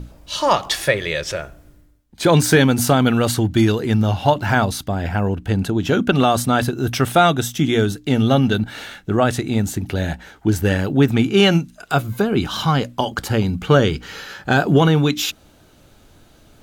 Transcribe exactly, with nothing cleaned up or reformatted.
Heart failure, sir. John Sim and Simon Russell Beale in The Hot House by Harold Pinter, which opened last night at the Trafalgar Studios in London. The writer Ian Sinclair was there with me. Ian, a very high-octane play, uh, one in which